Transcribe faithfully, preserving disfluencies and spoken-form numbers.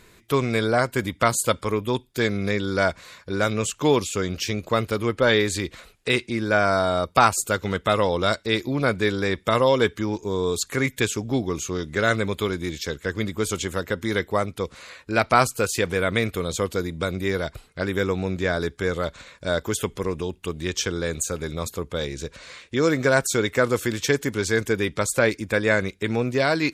tonnellate di pasta prodotte nel, l'anno scorso in cinquantadue paesi, e la pasta come parola è una delle parole più uh, scritte su Google, sul grande motore di ricerca, quindi questo ci fa capire quanto la pasta sia veramente una sorta di bandiera a livello mondiale per uh, questo prodotto di eccellenza del nostro paese. Io ringrazio Riccardo Felicetti, presidente dei Pastai Italiani e Mondiali.